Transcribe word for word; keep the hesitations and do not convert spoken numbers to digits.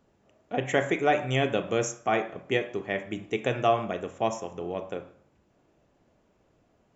a traffic light near the burst pipe appeared to have been taken down by the force of the water